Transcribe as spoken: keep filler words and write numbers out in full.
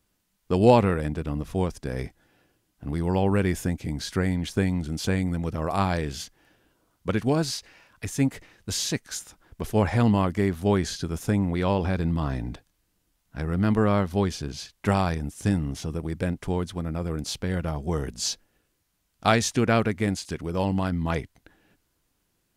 The water ended on the fourth day, and we were already thinking strange things and saying them with our eyes. But it was, I think, the sixth before Helmar gave voice to the thing we all had in mind. I remember our voices, dry and thin so that we bent towards one another and spared our words. I stood out against it with all my might.